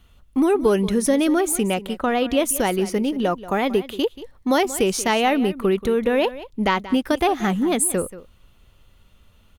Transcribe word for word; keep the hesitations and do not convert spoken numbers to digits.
মোৰ বন্ধুজনে মই চিনাকি কৰাই দিয়া ছোৱালীজনীক লগ কৰা দেখি মই চেশ্বায়াৰ মেকুৰীটোৰ দৰে দাঁত নিকটাই হাঁহি আছোঁ।